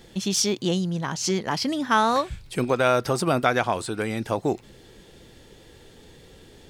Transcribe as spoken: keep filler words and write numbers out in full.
分析师严以民老师，老师您好。全国的投资朋友大家好，我是轮元投顾